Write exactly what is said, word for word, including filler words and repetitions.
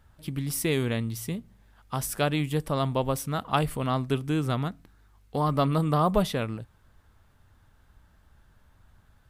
ki bir lise öğrencisi asgari ücret alan babasına iPhone aldırdığı zaman o adamdan daha başarılı.